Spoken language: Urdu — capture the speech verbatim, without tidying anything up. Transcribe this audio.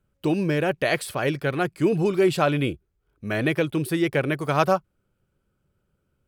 تم میرا ٹیکس فائل کرنا کیوں بھول گئی شالنی؟ میں نے کل تم سے یہ کرنے کو کہا تھا۔